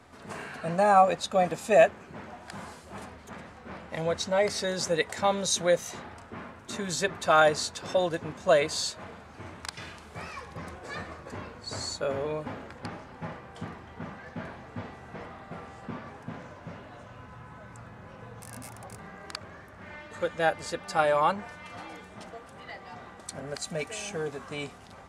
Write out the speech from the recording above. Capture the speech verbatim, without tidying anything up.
And now it's going to fit. And what's nice is that it comes with two zip ties to hold it in place. So put that zip tie on, and let's make sure that the